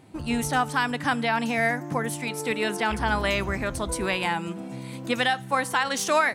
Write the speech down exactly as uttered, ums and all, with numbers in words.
You still have time to come down here. Porter Street Studios, downtown L A. We're here till two a.m. Give it up for Silas Short.